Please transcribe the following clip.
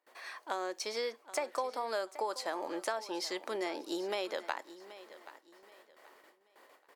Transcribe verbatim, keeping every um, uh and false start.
呃，其实，在沟通的过程，我们造型师不能一昧的把